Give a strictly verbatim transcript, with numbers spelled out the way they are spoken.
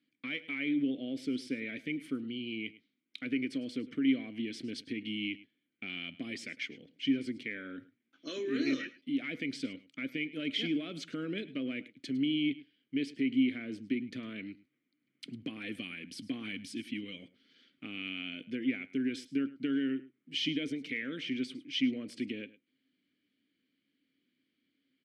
I, I will also say, I think for me, I think it's also pretty obvious Miss Piggy uh, bisexual. She doesn't care. Oh, really? It, yeah, I think so. I think, like, she yeah. loves Kermit, but, like, to me, Miss Piggy has big-time bi vibes, vibes, if you will. Uh, they're, yeah, they're just, they're, they're, she doesn't care. She just, she wants to get